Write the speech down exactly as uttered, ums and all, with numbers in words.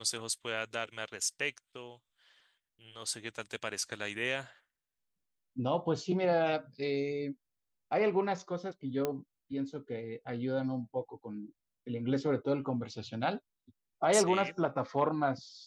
consejos puedas darme al respecto. No sé qué tal te parezca la idea. No, pues sí, mira, eh, hay algunas cosas que yo pienso que ayudan un poco con el inglés, sobre todo el conversacional. Hay algunas Sí, plataformas